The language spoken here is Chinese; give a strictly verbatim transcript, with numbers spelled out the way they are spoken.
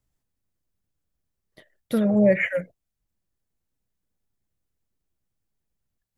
对，我也是。